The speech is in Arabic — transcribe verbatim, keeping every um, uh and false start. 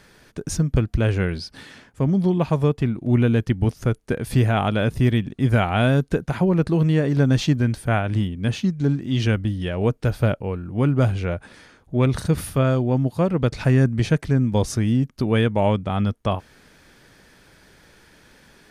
simple pleasures. فمنذ اللحظات الأولى التي بثت فيها على أثير الإذاعات تحولت الأغنية إلى نشيد فعلي، نشيد للإيجابية والتفاؤل والبهجة والخفة ومقاربة الحياة بشكل بسيط ويبعد عن التعب.